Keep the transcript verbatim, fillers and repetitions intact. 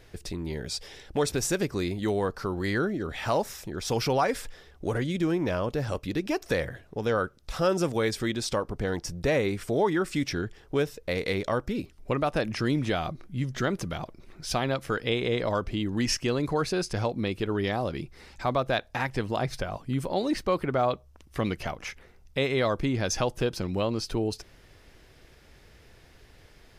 fifteen years. More specifically, your career, your health, your social life. What are you doing now to help you to get there? Well, there are tons of ways for you to start preparing today for your future with A A R P. What about that dream job you've dreamt about? Sign up for A A R P reskilling courses to help make it a reality. How about that active lifestyle you've only spoken about from the couch? A A R P has health tips and wellness tools